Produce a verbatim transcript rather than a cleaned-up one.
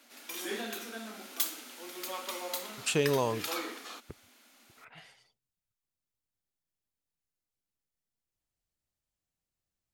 Chain long.